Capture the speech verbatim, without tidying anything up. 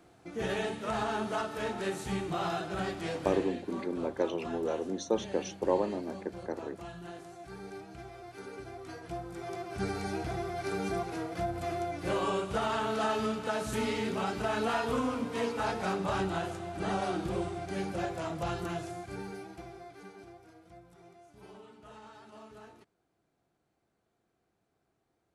Part d'un conjunt de cases modernistes que es troben en aquest carrer.